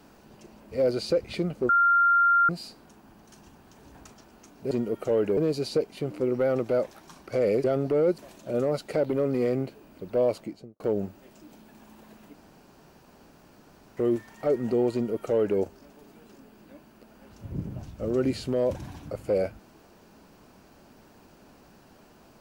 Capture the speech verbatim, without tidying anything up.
It has a section for there's into a corridor. And there's a section for the roundabout pairs, young birds, and a nice cabin on the end for baskets and corn. Through open doors into a corridor. A really smart affair.